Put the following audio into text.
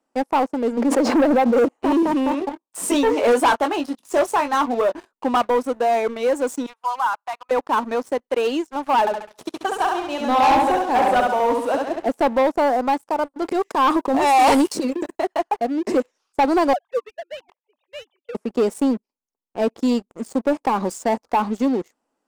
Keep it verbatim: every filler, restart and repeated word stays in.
é falsa mesmo que seja verdadeira. Uhum. Sim, exatamente. Se eu sair na rua com uma bolsa da Hermes, assim, vou lá, pego meu carro, meu C três, vou falar, o que essa menina Nossa, cara. essa bolsa? Essa bolsa é mais cara do que o carro, como é. assim? É mentira. É mentira. Sabe um negócio que eu vi também? Eu fiquei assim, é que super carros, certo? Carros de luxo.